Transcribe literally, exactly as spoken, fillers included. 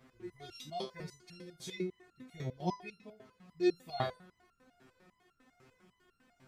because smoke has a tendency to kill more people than fire.